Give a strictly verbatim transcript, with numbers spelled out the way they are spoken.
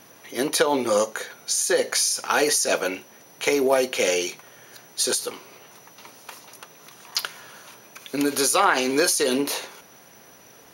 Intel N U C six i seven K Y K system. In the design, this end